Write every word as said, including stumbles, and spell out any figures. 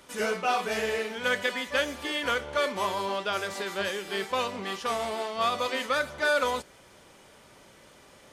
Monsieur Barbet, le capitaine qui le commande a le sévère et fort méchant. À bord il veut que l'on